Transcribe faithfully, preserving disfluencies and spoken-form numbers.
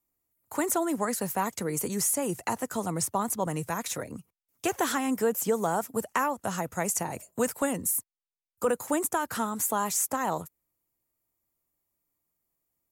Quince only works with factories that use safe, ethical, and responsible manufacturing. Get the high-end goods you'll love without the high price tag with Quince. Go to quince dot com slash style.